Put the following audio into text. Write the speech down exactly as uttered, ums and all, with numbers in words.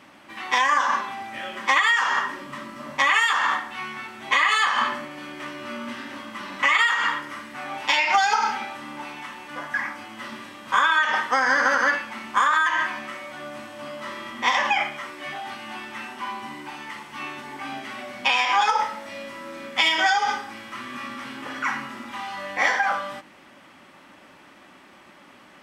Ow! Ow! Ow! Ow! Ow! Ow! On! On! Ow! Ow! Ow!